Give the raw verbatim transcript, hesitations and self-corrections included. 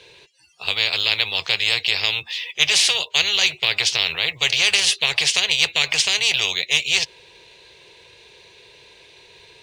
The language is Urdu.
ہمیں اللہ نے موقع دیا کہ ہم it is so in like Pakistan right but yet از پاکستانی، یہ پاکستانی لوگ ہیں، یہ